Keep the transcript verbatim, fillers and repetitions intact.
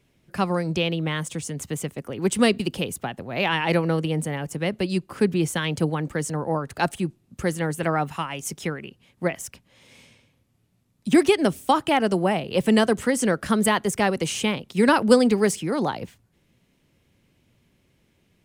covering Danny Masterson specifically, which might be the case, by the way. I, I don't know the ins and outs of it, but you could be assigned to one prisoner or a few prisoners that are of high security risk. You're getting the fuck out of the way if another prisoner comes at this guy with a shank. You're not willing to risk your life.